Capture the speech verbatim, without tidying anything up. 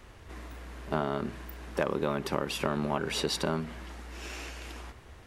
um, that would go into our stormwater system.